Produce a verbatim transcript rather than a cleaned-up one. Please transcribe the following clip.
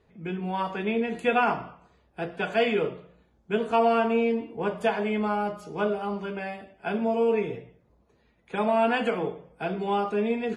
بالمواطنين الكرام التقيد بالقوانين والتعليمات والأنظمة المرورية. كما ندعو المواطنين